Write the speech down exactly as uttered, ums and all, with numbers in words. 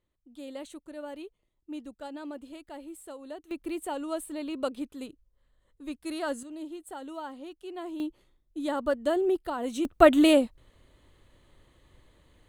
गेल्या शुक्रवारी मी दुकानामध्ये काही सवलत विक्री चालू असलेली बघितली. विक्री अजूनही चालू आहे की नाही याबद्दल मी काळजीत पडलेय.